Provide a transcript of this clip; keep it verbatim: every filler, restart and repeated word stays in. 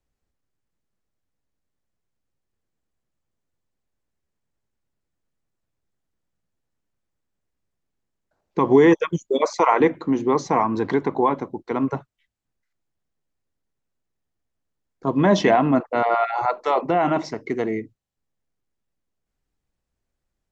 طب وايه ده مش بيأثر عليك، مش بيأثر على مذاكرتك ووقتك والكلام ده؟ طب ماشي يا عم، انت هتضيع نفسك كده ليه؟